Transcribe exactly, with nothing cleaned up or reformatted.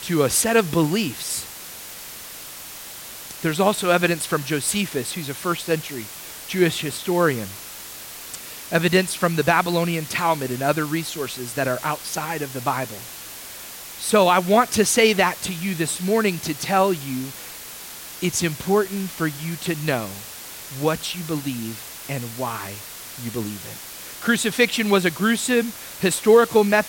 to a set of beliefs. There's also evidence from Josephus, who's a first century Jewish historian. Evidence from the Babylonian Talmud and other resources that are outside of the Bible. So I want to say that to you this morning to tell you it's important for you to know what you believe and why you believe it. Crucifixion was a gruesome historical method